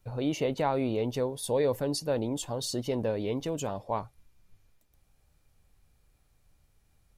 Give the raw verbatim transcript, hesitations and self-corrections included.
和医学教育研究所有分支的临床实践的研究转化。